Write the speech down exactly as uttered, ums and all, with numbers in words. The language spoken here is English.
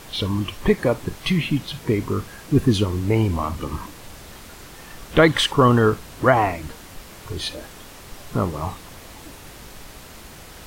someone to pick up the two sheets of paper with his own name on them. Dykskroner Rag, they said. Oh well.